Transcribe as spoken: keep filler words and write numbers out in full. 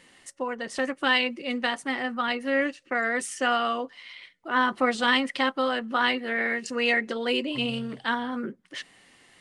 for the certified investment advisors first. So uh, for Zions Capital Advisors, we are deleting um,